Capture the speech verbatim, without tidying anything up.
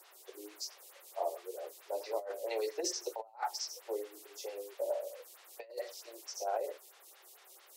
and, um, you know, not too hard. Anyways, this is the blast where you can change the bed heat side.